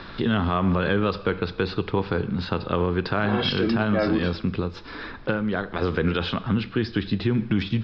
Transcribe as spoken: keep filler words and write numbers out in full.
innehaben, weil Elversberg das bessere Torverhältnis hat, aber wir teilen, ja, wir teilen uns ja, den ersten Platz. Ähm, ja, also wenn du das schon ansprichst, durch die, durch die